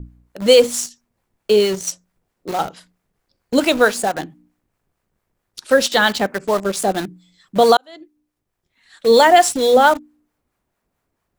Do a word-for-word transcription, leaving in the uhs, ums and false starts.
This is love. Look at verse seven. First John chapter four, verse seven. Beloved, let us love